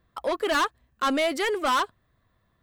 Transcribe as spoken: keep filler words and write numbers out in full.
ओकरा अमेजन वा